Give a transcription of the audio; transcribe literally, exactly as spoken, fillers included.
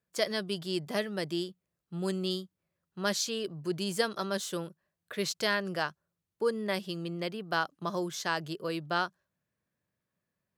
ꯆꯠꯅꯕꯤꯒꯤ ꯙꯔꯃꯗꯤ ꯃꯨꯅꯤ, ꯃꯁꯤ ꯕꯨꯗꯙꯤꯖꯝ ꯑꯃꯁꯨꯡ ꯈ꯭ꯔꯤꯁꯇ꯭ꯌꯥꯟꯒ ꯄꯨꯟꯅ ꯍꯤꯡꯃꯤꯟꯅꯔꯤꯕ ꯃꯍꯧꯁꯥꯒꯤ ꯑꯣꯏꯕ